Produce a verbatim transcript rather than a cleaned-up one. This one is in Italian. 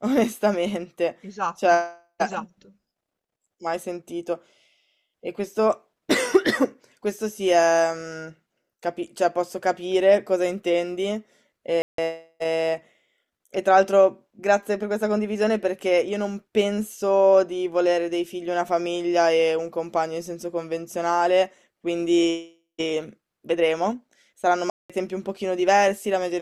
onestamente. Esatto, Cioè, esatto. mai sentito. E questo, questo sì, è, mm, capi- cioè posso capire cosa intendi. E, e- e tra l'altro, grazie per questa condivisione perché io non penso di volere dei figli, una famiglia e un compagno in senso convenzionale, quindi vedremo. Saranno magari tempi un pochino diversi, la mia